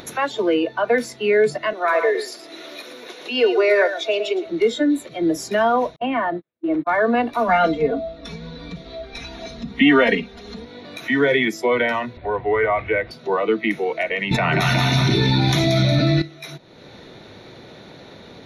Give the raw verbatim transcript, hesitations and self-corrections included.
especially other skiers and riders. Be aware of changing conditions in the snow and the environment around you. Be ready. Be ready to slow down or avoid objects or other people at any time.